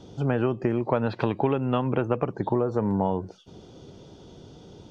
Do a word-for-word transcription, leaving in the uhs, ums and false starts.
És més útil quan es calculen nombres de partícules amb mols.